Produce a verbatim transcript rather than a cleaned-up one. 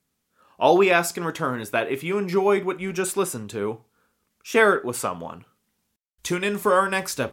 All we ask in return is that if you enjoyed what you just listened to, share it with someone. Tune in for our next episode.